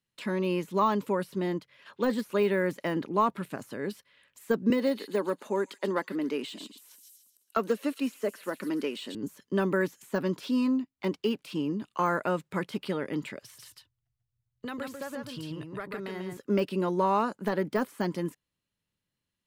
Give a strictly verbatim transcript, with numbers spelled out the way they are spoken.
attorneys, law enforcement, legislators, and law professors submitted their report and recommendations. Of the fifty-six recommendations, numbers seventeen and eighteen are of particular interest. Number, Number seventeen, seventeen recommends making a law that a death sentence